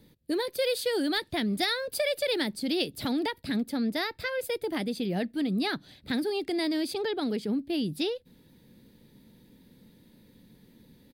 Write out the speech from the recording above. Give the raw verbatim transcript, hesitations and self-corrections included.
음악추리쇼 음악탐정 추리추리 맞추리 정답 당첨자 타월 세트 받으실 열 분은요. 방송이 끝난 후 싱글벙글쇼 홈페이지